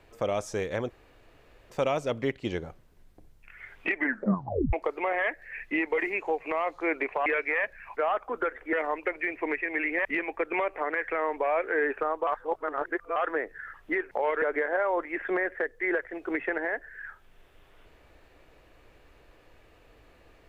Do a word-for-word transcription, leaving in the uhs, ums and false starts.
फराज से। अहमद फराज, अपडेट कीजिएगा। जी बिल्कुल, मुकदमा है, ये बड़ी ही खौफनाक दिफा किया गया है। रात को दर्ज किया, हम तक जो इन्फॉर्मेशन मिली है, ये मुकदमा थाना इस्लामाबाद इस्लामाबाद में ये और आ गया है और इसमें सेक्रेटरी इलेक्शन कमीशन है